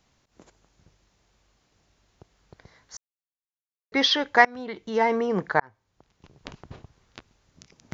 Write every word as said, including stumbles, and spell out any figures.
пиши камиль и аминка